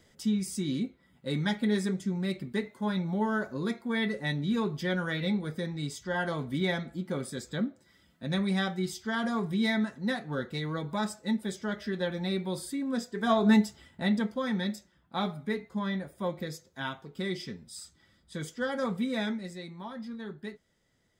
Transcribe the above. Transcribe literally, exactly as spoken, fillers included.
T C, a mechanism to make Bitcoin more liquid and yield generating within the Strato V M ecosystem. And then we have the Strato V M Network, a robust infrastructure that enables seamless development and deployment of Bitcoin-focused applications. So Strato V M is a modular bit